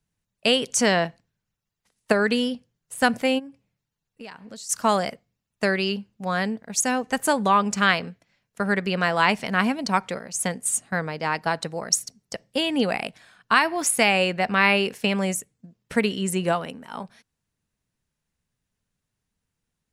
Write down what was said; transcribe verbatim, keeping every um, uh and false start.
eight to thirty something. Yeah, let's just call it thirty-one or so. That's a long time for her to be in my life. And I haven't talked to her since her and my dad got divorced. Anyway, I will say that my family's pretty easygoing though.